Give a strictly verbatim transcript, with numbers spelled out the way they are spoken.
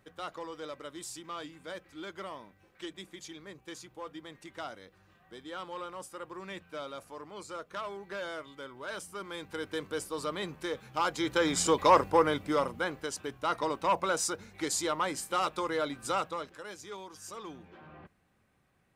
Spettacolo della bravissima Yvette Legrand, che difficilmente si può dimenticare. Vediamo la nostra brunetta, la formosa cowgirl del West, mentre tempestosamente agita il suo corpo nel più ardente spettacolo topless che sia mai stato realizzato al Crazy Horse Saloon.